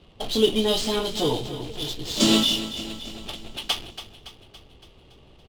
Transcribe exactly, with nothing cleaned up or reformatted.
Absolutely no sound at all, just the switch.